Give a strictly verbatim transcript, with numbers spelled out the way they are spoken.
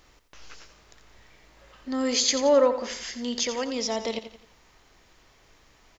ну из чего уроков ничего не задали